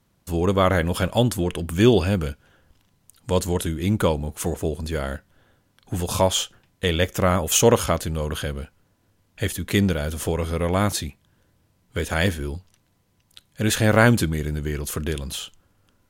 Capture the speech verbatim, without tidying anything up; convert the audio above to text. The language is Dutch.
Woorden waar hij nog geen antwoord op wil hebben. Wat wordt uw inkomen voor volgend jaar? Hoeveel gas, elektra of zorg gaat u nodig hebben? Heeft u kinderen uit een vorige relatie? Weet hij veel? Er is geen ruimte meer in de wereld voor Dylans.